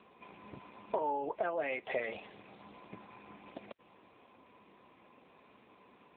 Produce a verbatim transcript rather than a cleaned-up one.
Oh, L A Pay.